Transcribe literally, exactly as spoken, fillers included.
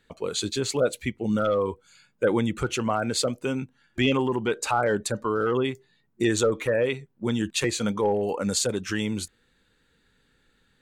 It just lets people know that when you put your mind to something, being a little bit tired temporarily is okay when you're chasing a goal and a set of dreams.